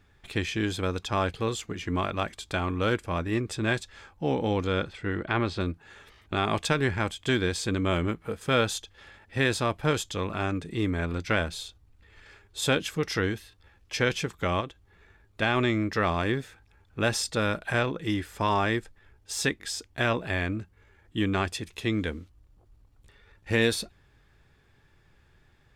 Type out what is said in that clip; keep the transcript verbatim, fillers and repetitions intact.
issues of other titles which you might like to download via the internet or order through Amazon. Now, I'll tell you how to do this in a moment, but first, here's our postal and email address. Search for Truth, Church of God, Downing Drive, Leicester L E five six L N, United Kingdom. Here's